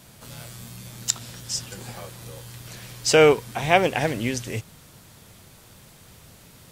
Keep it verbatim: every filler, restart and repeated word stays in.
So I haven't I haven't used it.